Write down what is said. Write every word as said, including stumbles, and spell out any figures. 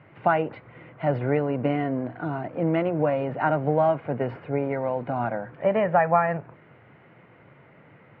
fight has really been, uh, in many ways, out of love for this three-year-old daughter. It is. I want